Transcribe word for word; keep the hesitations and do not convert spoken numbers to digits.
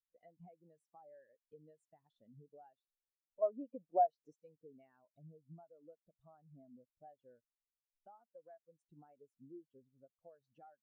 antagonist fire in this fashion, he blushed. Or he could blush distinctly now, and his mother looked upon him with pleasure. Thought the reference to Midas and roosters was of course jar-